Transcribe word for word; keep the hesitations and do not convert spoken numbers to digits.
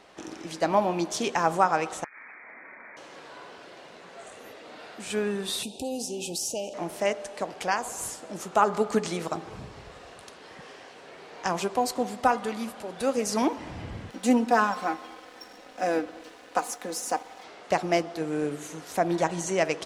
évidemment, mon métier a à voir avec ça. Je suppose et je sais en fait qu'en classe, on vous parle beaucoup de livres. Alors je pense qu'on vous parle de livres pour deux raisons. D'une part, euh, parce que ça permet de vous familiariser avec